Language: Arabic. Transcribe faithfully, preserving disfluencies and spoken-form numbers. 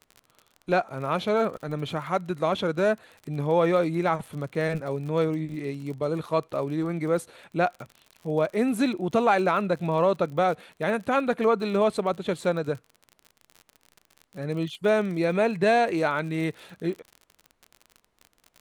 لا انا عشرة، انا مش هحدد العشرة ده ان هو ي- يلعب في مكان، او ان هو ي- يبقى ليه الخط او ليه وينج بس. لا، هو انزل وطلع اللي عندك، مهاراتك بقى. يعني انت عندك الواد اللي هو سبعتاشر سنة ده، يعني مش فاهم يامال ده يعني.